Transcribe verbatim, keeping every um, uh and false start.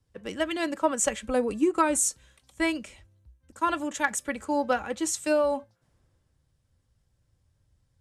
But let me know in the comments section below what you guys think. The carnival track's pretty cool, but I just feel